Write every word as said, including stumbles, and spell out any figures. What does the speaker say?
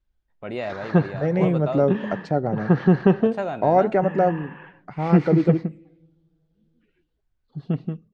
बढ़िया है भाई बढ़िया। नहीं और नहीं, बताओ। मतलब अच्छा गाना है। अच्छा गाना है और ना। क्या मतलब, हाँ कभी कभी